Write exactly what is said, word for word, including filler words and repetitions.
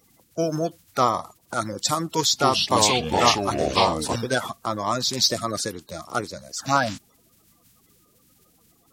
を持った、あの、ちゃんとした場所があれば、そこで、あの、安心して話せるってあるじゃないですか。はい。